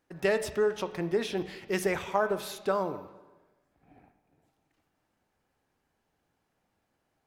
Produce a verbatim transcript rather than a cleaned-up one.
A dead spiritual condition is a heart of stone.